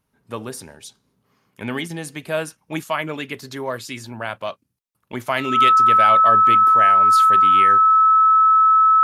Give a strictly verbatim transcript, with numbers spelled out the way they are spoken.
the listeners. And the reason is because we finally get to do our season wrap-up. We finally get to give out our big crowns for the year.